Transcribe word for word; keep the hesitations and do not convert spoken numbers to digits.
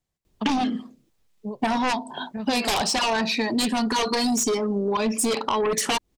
然后最搞笑的是那双高跟鞋磨脚，我穿